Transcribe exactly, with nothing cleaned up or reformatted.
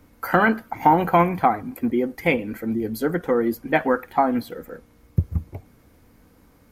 Current Hong Kong time can be obtained from the observatory's network time server.